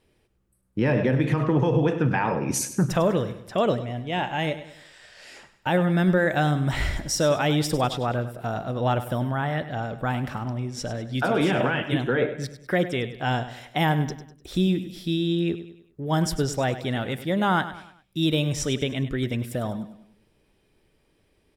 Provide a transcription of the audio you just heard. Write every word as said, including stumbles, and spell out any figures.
Yeah, you got to be comfortable with the valleys. Totally, totally, man. Yeah, I I remember. Um, so I used to watch a lot of uh, a lot of Film Riot, uh, Ryan Connolly's uh, YouTube. Oh yeah, show. Ryan, he's you know, great. He's a great dude. Uh, and he he once was like, you know, if you're not eating, sleeping, and breathing film,